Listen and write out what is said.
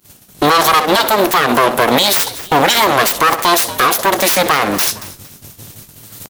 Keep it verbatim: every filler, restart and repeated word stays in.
Malgrat no comptar amb el permís, obrien les portes als participants.